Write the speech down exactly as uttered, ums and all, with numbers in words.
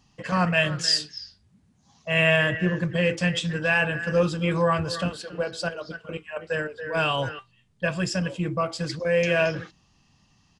comments, and people can pay attention to that. And for those of you who are on the Stonesill website, I'll be putting it up there as well. Definitely send a few bucks his way. Uh,